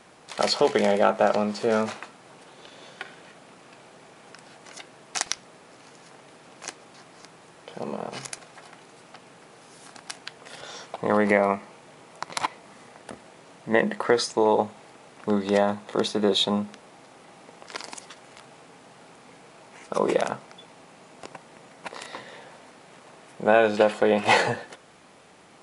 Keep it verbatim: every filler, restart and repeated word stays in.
I was hoping I got that one too. Come on. Here we go. Mint Crystal Lugia, first edition. Oh yeah. That is definitely